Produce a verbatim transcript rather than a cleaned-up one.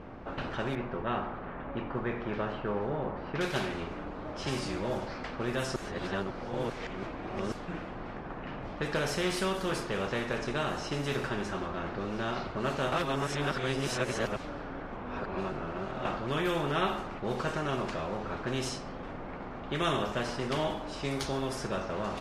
旅人が行くべき場所を知るために地図を取り出す。それから聖書を通して私たちが信じる神様がどんなどなたがどのようなお方なのかを確認し、今の私の信仰の姿は